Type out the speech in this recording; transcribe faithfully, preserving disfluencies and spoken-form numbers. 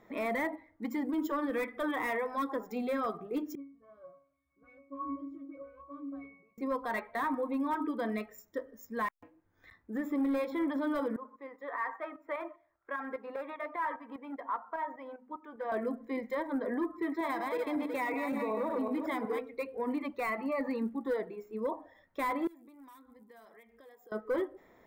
error which has been shown red color arrow mark as delay or glitch in the waveform. This should be overcome by the D C O corrector. Moving on to the next slide. This simulation result of the loop filter. As I said, from the delay detector, I will be giving the up as the input to the loop filter. From the loop filter, I have taken the carry and borrow, in which I am going to take only the carry as the input to the D C O. Carry has been marked with the red color circle.